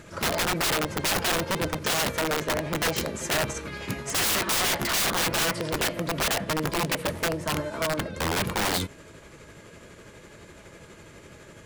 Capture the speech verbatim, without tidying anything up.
call everybody to check in, people to do some of these inhibitions. So it's so I help my dancers and get them to get up and do different things on their own.